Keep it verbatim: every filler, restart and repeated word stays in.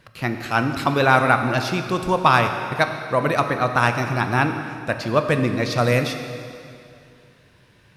แข่งขันทำเวลาระดับมืออาชีพทั่วๆไปนะครับเราไม่ได้เอาเป็นเอาตายกันขนาดนั้นแต่ถือว่าเป็นหนึ่งใน challenge